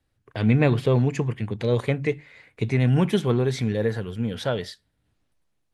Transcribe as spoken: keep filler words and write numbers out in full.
A mí me ha gustado mucho porque he encontrado gente que tiene muchos valores similares a los míos, ¿sabes?